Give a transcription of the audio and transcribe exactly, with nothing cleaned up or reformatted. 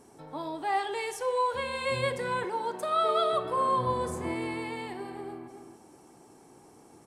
Envers les souris de l'automne.